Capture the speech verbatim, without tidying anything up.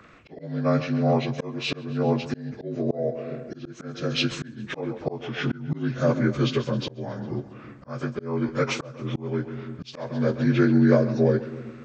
to only nineteen yards and thirty-seven yards gained overall is a fantastic feat, and Charlie Parker should be really happy of his defensive line group. And I think they are the X factors really in stopping that D J Uyadele